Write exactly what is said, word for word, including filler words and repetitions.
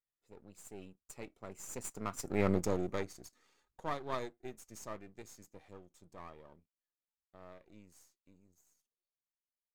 that we see take place systematically on a daily basis. Quite why it's decided this is the hill to die on uh, is is